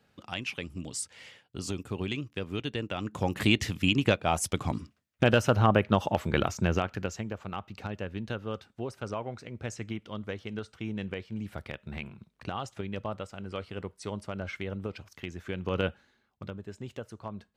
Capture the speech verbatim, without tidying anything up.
einschränken muss. Sönke Röhling, wer würde denn dann konkret weniger Gas bekommen? Ja, das hat Habeck noch offen gelassen. Er sagte, das hängt davon ab, wie kalt der Winter wird, wo es Versorgungsengpässe gibt und welche Industrien in welchen Lieferketten hängen. Klar ist für ihn aber, dass eine solche Reduktion zu einer schweren Wirtschaftskrise führen würde. Und damit es nicht dazu kommt,